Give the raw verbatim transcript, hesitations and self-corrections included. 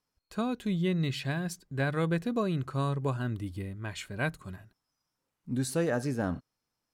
تا توی یه نشست در رابطه با این کار با هم دیگه مشورت کنن. دوستای عزیزم،